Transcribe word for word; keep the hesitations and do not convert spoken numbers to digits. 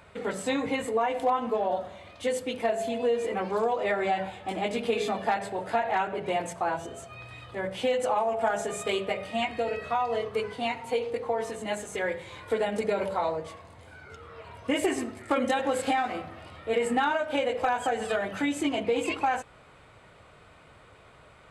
to pursue his lifelong goal just because he lives in a rural area and educational cuts will cut out advanced classes. There are kids all across the state that can't go to college, that can't take the courses necessary for them to go to college. This is from Douglas County. It is not okay that class sizes are increasing and basic class